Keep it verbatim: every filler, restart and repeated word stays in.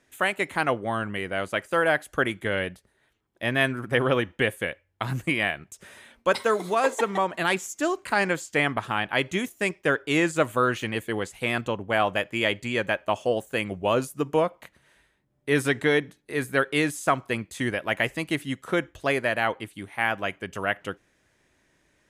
Frank had kind of warned me that I was like, third act's pretty good. And then they really biff it on the end. But there was a moment, and I still kind of stand behind. I do think there is a version, if it was handled well, that the idea that the whole thing was the book is a good, is there is something to that. Like, I think if you could play that out, if you had, like, the director